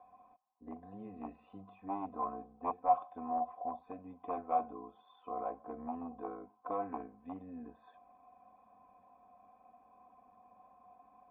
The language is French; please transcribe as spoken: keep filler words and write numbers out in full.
L'église est située dans le département français du Calvados, sur la commune de Colleville.